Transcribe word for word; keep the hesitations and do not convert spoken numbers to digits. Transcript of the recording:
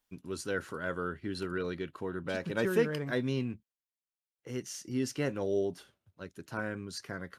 was there forever. He was a really good quarterback. And I think, I mean, it's he was getting old. Like, the time was kind of